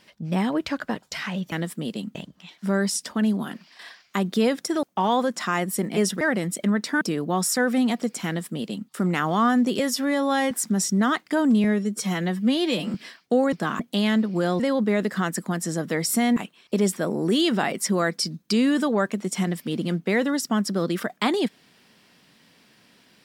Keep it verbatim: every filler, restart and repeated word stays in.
Now we talk about tithing of meeting. Verse twenty-one. I give to the, all the tithes in Israel inheritance in return due while serving at the tent of meeting. From now on, the Israelites must not go near the tent of meeting or die, and will they will bear the consequences of their sin. It is the Levites who are to do the work at the tent of meeting and bear the responsibility for any of